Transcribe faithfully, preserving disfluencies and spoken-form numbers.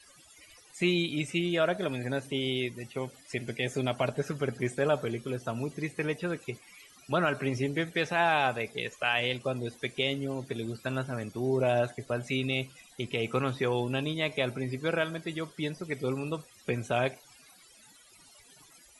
Sí, y sí, ahora que lo mencionas, sí, de hecho, siento que es una parte súper triste de la película. Está muy triste el hecho de que, bueno, al principio empieza de que está él cuando es pequeño, que le gustan las aventuras, que fue al cine y que ahí conoció una niña que al principio realmente yo pienso que todo el mundo pensaba